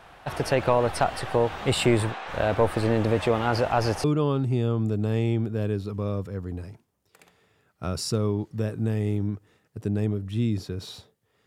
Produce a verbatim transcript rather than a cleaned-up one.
I have to take all the tactical issues, uh, both as an individual and as a, as a team. Put on him the name that is above every name. Uh, so that name, at the name of Jesus,